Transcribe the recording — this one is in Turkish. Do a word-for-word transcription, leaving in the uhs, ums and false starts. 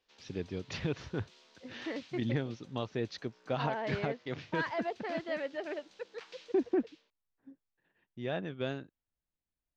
temsil ediyor diyordu. Biliyor musun? Masaya çıkıp gahak Hayır. gahak Ha, yapıyordu. evet evet evet evet. Yani ben